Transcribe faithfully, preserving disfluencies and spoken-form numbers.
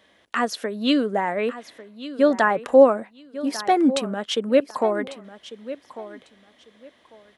As for you, Larry, As for you, you'll Larry, die poor. You'll you die spend poor. too much in whipcord.